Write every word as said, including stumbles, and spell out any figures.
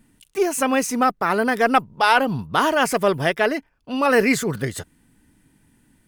वित्तीय समयसीमा पालना गर्न बारम्बार असफल भएकाले मलाई रिस उठ्दैछ।